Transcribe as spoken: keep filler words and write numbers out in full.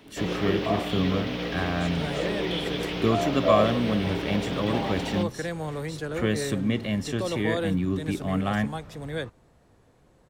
to create your filmer and go to the bottom when you have answered all the questions, press submit answers here and you will be online.